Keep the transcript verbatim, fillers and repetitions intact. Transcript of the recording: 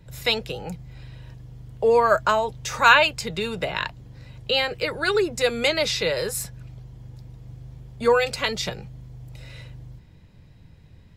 thinking, or I'll try to do that. And it really diminishes your intention.